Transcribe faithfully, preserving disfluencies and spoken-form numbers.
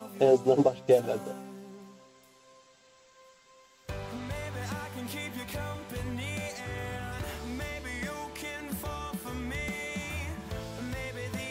En azından başka yerlerde.